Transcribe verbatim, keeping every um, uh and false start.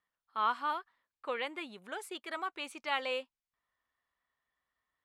ஆஹா, குழந்தை இவ்ளோ சீக்கிரமா பேசிட்டாளே!